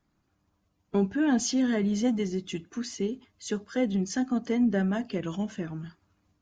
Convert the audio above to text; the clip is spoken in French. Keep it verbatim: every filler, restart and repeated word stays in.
On peut ainsi réaliser des études poussées sur près d'une cinquantaine d'amas qu'elle renferme.